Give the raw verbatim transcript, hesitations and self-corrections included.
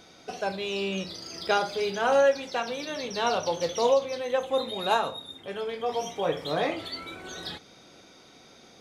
Ni casi nada de vitamina ni nada, porque todo viene ya formulado en un mismo compuesto, ¿eh?